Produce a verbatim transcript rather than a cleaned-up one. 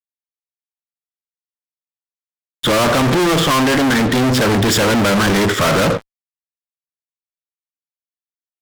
So our company was founded in nineteen seventy-seven by my late father.